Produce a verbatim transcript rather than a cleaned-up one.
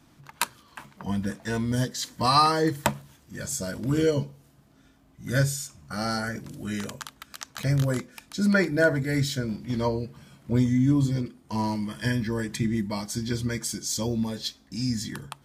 on the M X five. Yes, I will. Yes, I will. Can't wait. Just make navigation, you know, when you're using um, an Android T V box, it just makes it so much easier.